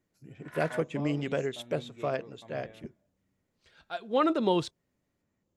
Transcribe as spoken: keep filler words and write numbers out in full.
If that's what you mean, you better specify it in the statute. Uh, one of the most